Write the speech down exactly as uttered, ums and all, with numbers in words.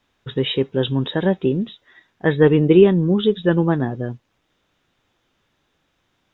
Els deixebles montserratins esdevindrien músics d'anomenada.